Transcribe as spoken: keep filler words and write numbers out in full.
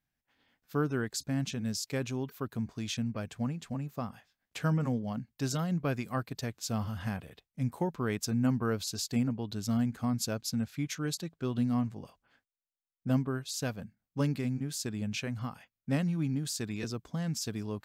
Further expansion is scheduled for completion by twenty twenty-five. Terminal one, designed by the architect Zaha Hadid, incorporates a number of sustainable design concepts in a futuristic building envelope. Number seven. Lingang New City in Shanghai. Nanhui New City is a planned city located